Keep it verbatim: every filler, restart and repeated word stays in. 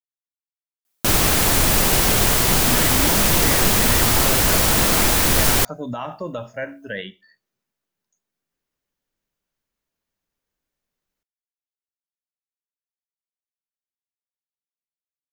È stato dato da Fred Drake.